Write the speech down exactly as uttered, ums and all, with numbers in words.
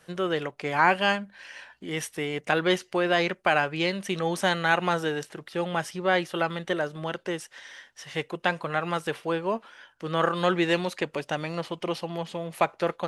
de lo que hagan, este, tal vez pueda ir para bien si no usan armas de destrucción masiva y solamente las muertes se ejecutan con armas de fuego. Pues no, no olvidemos que pues también nosotros somos un factor